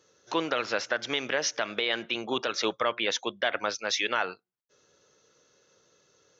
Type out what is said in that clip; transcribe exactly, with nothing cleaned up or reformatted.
Cadascun dels estats membres també han tingut el seu propi escut d'armes nacional.